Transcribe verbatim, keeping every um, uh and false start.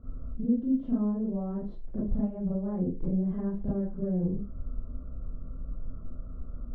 Yuki-chan watched the play of the light in the half-dark room.